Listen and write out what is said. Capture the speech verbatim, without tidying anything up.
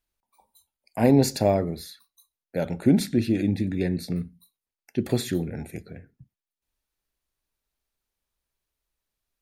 Eines Tages werden künstliche Intelligenzen Depressionen entwickeln.